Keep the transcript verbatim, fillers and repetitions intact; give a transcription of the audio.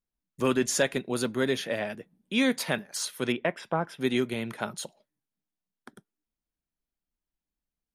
Voted second was a British ad, Ear Tennis for the Xbox video game console.